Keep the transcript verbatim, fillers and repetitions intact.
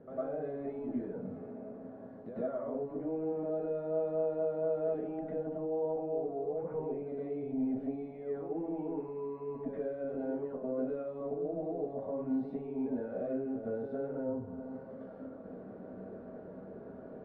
حارجا تعرج الملائكة والروح إليه في يوم كان مقداره خمسين ألف سنة